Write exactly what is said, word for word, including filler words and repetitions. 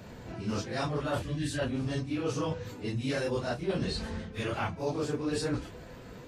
Y nos creamos las sonrisas de un mentiroso en día de votaciones, pero tampoco se puede ser